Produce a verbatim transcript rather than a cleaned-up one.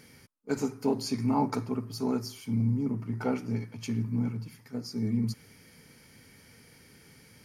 Это тот сигнал, который посылается всему миру при каждой очередной ратификации Римского.